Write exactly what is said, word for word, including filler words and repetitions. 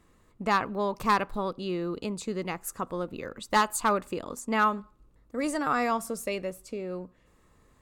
that will catapult you into the next couple of years. That's how it feels. Now, the reason I also say this too